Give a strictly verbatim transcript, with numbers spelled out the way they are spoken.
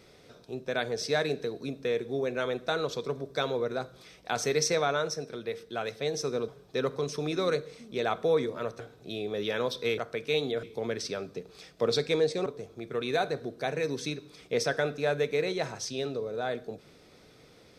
interagencial, inter, intergubernamental, nosotros buscamos, ¿verdad?, hacer ese balance entre el de, la defensa de los, de los consumidores y el apoyo a nuestros y medianos, eh, pequeños comerciantes. Por eso es que menciono, mi prioridad es buscar reducir esa cantidad de querellas haciendo, ¿verdad?, el